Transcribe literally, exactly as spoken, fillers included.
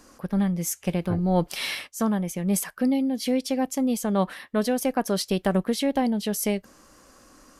ことなんですけれども、はい、そうなんですよね。昨年のじゅういちがつにその路上生活をしていたろくじゅうだいの女性